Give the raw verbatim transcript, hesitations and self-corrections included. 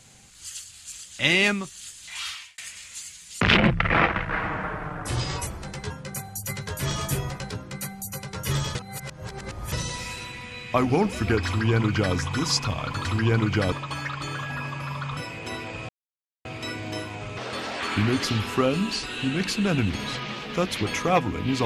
Aim. I won't forget to re-energize this time. To re-energize. You make some friends, you make some enemies. That's what traveling is all about.